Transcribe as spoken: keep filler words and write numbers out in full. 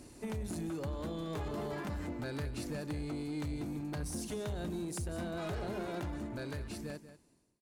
Yüzü ah, meleklerin meskeni sen, melekler